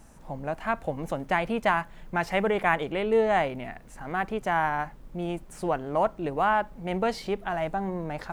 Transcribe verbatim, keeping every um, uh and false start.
ผมแล้วถ้าผมสนใจที่จะมาใช้บริการอีกเรื่อยๆเนี่ยสามารถที่จะมีส่วนลดหรือว่า membership อะไรบ้างไหมครับ